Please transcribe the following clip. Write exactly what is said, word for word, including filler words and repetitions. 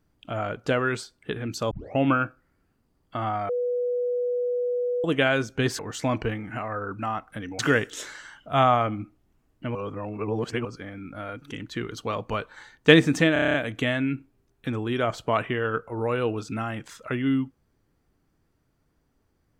Uh, Devers hit himself a homer. Uh, all the guys basically were slumping are not anymore. It's great. Um, and it was in uh, game two as well. But Danny Santana again in the leadoff spot here. Arroyo was ninth. Are you